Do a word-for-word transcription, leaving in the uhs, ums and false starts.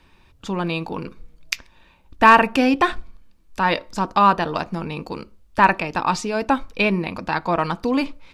sulla niin kuin tärkeitä, tai sä oot ajatellut, että ne on niin kuin tärkeitä asioita ennen kuin tämä korona tuli,